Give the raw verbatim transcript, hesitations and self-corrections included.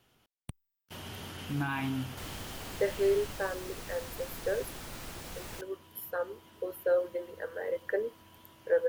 nine. The Hale family ancestors include some who served in the American Revolution.